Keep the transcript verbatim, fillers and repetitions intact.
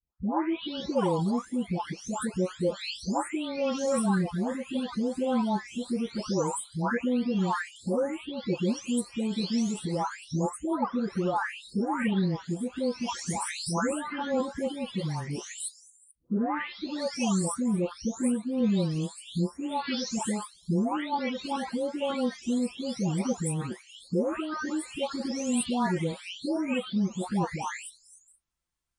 登録予定を申し出たきっかけとして、合成用料理の登録の向上が悪化することを挙げているが、それについて言及している人物は、最も古くは、スランダルの続行作者、マドラカ・オルテルースがある。フランス領権のせんろっぴゃくにじゅうねんに、密約ルカと、メモリアルカの工業の一について述べており、ローダー・クリストフ・ブルーンタールで、フォルメスに答えた。